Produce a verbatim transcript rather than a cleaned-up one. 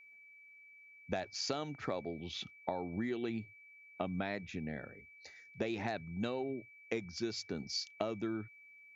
that some troubles are really imaginary. They have no existence other